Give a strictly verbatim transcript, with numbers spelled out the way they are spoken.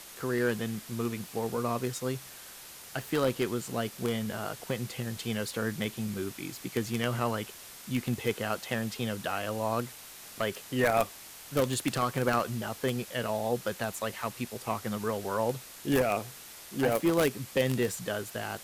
career and then moving forward, obviously. I feel like it was like when uh, Quentin Tarantino started making movies, because you know how like you can pick out Tarantino dialogue, like yeah, they'll just be talking about nothing at all, but that's like how people talk in the real world. Yeah, yeah. I feel like Bendis does that